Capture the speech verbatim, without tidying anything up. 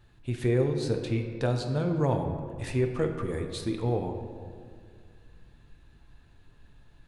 He feels that he does no wrong if he appropriates the ore.